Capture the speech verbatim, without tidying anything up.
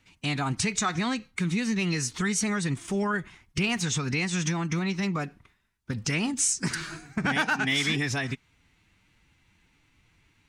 And on TikTok, the only confusing thing is three singers and four dancers. So the dancers don't do anything but but dance? Maybe his idea.